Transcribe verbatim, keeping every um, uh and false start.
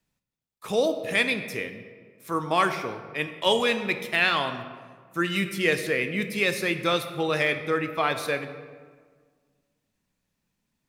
Cole Pennington for Marshall and Owen McCown for U T S A. And U T S A does pull ahead thirty-five seven.